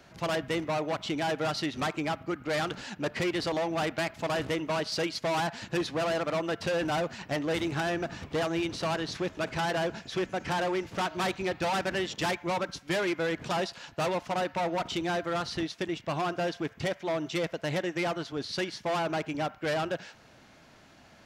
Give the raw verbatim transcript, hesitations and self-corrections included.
Followed then by Watching Over Us, who's making up good ground. Makita's a long way back, followed then by Ceasefire, who's well out of it on the turn though, and leading home down the inside is Swift Mikado. Swift Mikado in front, making a dive, and it is Jake Roberts very, very close. They were followed by Watching Over Us, who's finished behind those with Teflon Jeff. At the head of the others was Ceasefire making up ground.